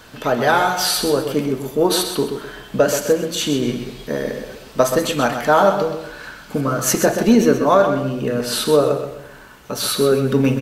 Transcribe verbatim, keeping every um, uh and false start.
palhaço, aquele rosto bastante, é, bastante marcado, com uma cicatriz enorme, e a sua, a sua indumentária